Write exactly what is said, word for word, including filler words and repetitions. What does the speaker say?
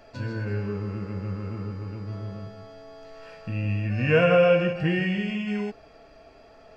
Il y a des pays